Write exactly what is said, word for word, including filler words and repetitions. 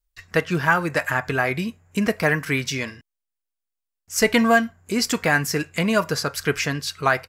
that you have with the Apple I D in the current region. Second one is to cancel any of the subscriptions like